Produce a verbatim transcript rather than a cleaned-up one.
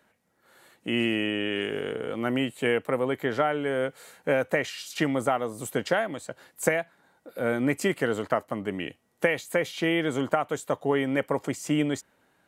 І, на мій превеликий жаль, те, з чим ми зараз зустрічаємося, це не тільки результат пандемії. Теж це ще й результат ось такої непрофесійності.